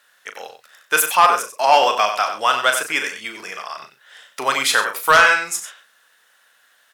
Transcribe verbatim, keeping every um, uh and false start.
This pod is all about that one recipe that you lean on, the one you share with friends,